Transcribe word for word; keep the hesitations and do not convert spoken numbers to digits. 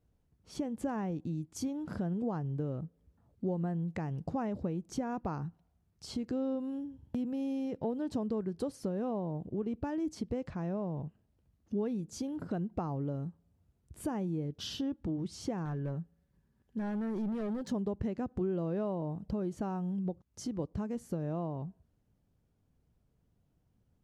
现在已经很晚了，我们赶快回家吧。 지금 이미 어느 정도 늦었어요. 우리 빨리 집에 가요. 我已经很饱了，再也吃不下了。 나는 이미 어느 정도 배가 불러요. 더 이상 먹지 못하겠어요.